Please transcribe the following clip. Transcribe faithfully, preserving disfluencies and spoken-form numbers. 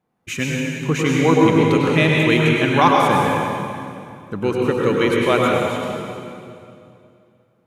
pushing more people to Panquake and Rockfin. They're both crypto-based platforms.